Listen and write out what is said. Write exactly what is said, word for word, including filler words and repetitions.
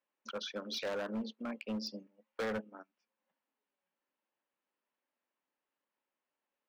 concentración sea la misma que insinuó Ferdinand.